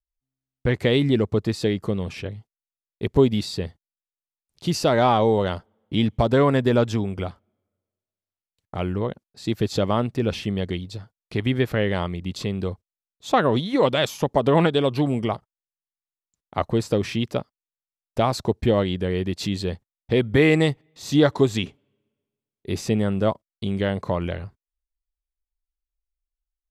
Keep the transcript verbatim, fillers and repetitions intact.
perché egli lo potesse riconoscere. E poi disse: «Chi sarà ora il padrone della giungla?» Allora si fece avanti la scimmia grigia, che vive fra i rami, dicendo: «Sarò io adesso padrone della giungla!» A questa uscita, Ta scoppiò a ridere e decise: «Ebbene, sia così!» e se ne andò in gran collera.